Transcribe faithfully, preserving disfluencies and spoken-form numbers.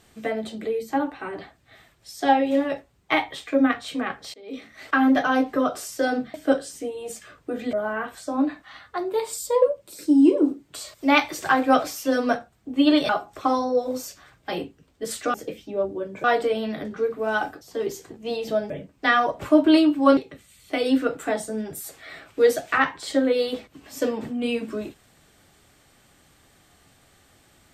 Benetton Blue salad pad. So, you know, extra matchy matchy. And I got some footsies with giraffes on, and they're so cute. Next, I got some The Elite poles, like the straps, if you are wondering, riding and grid work. So it's these ones. Now, probably one of my favourite presents was actually some new brief.